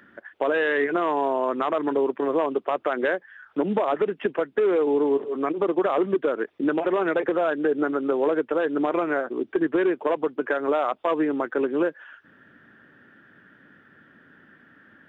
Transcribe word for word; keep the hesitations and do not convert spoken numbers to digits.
பழைய இனம் நாடாளுமன்ற உறுப்பினர்லாம் வந்து பார்த்தாங்க. ரொம்ப அதிர்ச்சி பட்டு ஒரு நண்பர் கூட அழுந்துட்டாரு. இந்த மாதிரி எல்லாம் நடக்குதா இந்த இந்த உலகத்துல, இந்த மாதிரிலாம் இத்தனை பேர் கொலைப்பட்டிருக்காங்களா அப்பாவிய மக்களுக்கு.